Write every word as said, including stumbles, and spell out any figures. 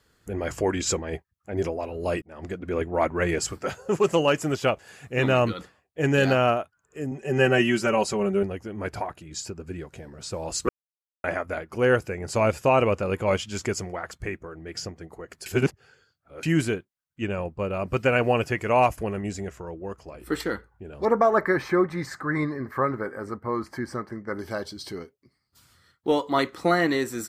in my forties, so my I need a lot of light now. I'm getting to be like Rod Reyes with the with the lights in the shop, and oh um God. and then yeah. uh and and then I use that also when I'm doing like the, my talkies to the video camera. So I'll spend, I have that glare thing, and so I've thought about that, like, oh, I should just get some wax paper and make something quick to uh, fuse it, you know. But uh, but then I want to take it off when I'm using it for a work light, for sure. You know, what about like a shoji screen in front of it as opposed to something that attaches to it? Well, my plan is is